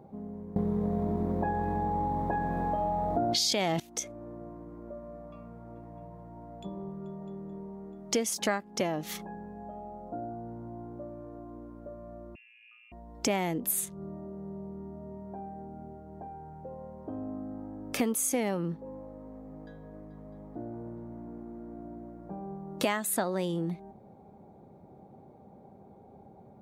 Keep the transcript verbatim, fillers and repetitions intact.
Shift. Destructive. Dense. Consume. Gasoline.